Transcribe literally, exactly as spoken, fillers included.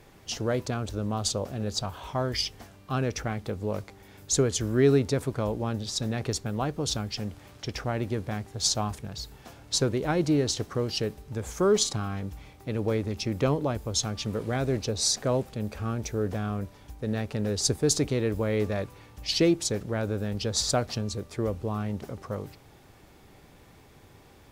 right down to the muscle, and it's a harsh, unattractive look. So it's really difficult once the neck has been liposuctioned to try to give back the softness. So the idea is to approach it the first time in a way that you don't liposuction, but rather just sculpt and contour down the neck in a sophisticated way that shapes it rather than just suctions it through a blind approach.